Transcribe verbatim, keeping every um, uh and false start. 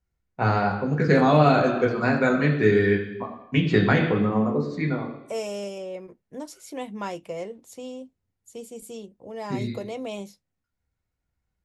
Ah, ¿cómo que se llamaba el personaje realmente? Ma- Mitchell, Michael, ¿no? Una cosa así, ¿no? Eh, no sé si no es Michael, sí, sí, sí, sí, una I con Sí, M es.